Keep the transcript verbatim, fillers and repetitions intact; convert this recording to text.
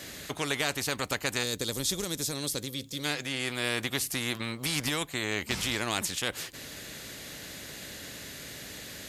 collegati, sempre attaccati ai telefoni, sicuramente saranno stati vittime di, di questi video che, che girano, anzi c'è